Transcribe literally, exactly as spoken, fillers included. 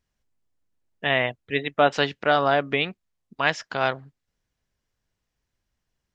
É, preço de passagem pra lá é bem mais caro.